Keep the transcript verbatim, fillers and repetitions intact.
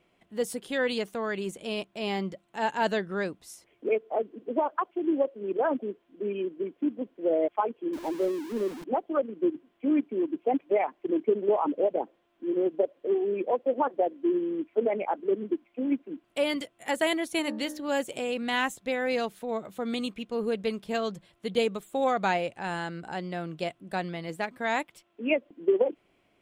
the security authorities and, and uh, other groups? Yes, uh, well, actually what we learned is the, the two groups were fighting, and then, you know, naturally the security will be sent there to maintain law and order. You know, but we also heard that the Fulani are blaming the security. And as I understand it, this was a mass burial for, for many people who had been killed the day before by um, unknown get- gunmen. Is that correct? Yes, they were